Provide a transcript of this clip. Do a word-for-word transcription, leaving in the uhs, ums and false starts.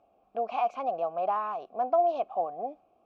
ดูแค่แอคชั่นอย่างเดียวไม่ได้มันต้องมีเหตุผล